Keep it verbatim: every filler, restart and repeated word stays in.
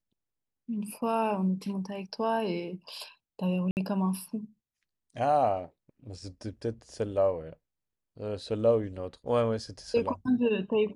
Une fois, on était monté avec toi et t'avais roulé comme un fou. Ah, c'était peut-être celle-là, ouais. Euh, celle-là ou une autre. Ouais, ouais, c'était T'as eu celle-là. combien de, t'as eu